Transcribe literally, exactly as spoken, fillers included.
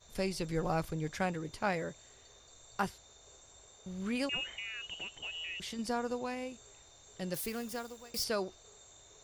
phase of your life when you're trying to retire, I really emotions out of the way and the feelings out of the way. So